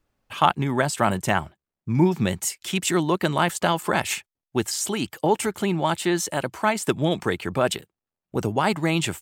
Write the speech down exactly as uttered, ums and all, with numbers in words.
hot new restaurant in town. Movement keeps your look and lifestyle fresh with sleek, ultra-clean watches at a price that won't break your budget. With a wide range of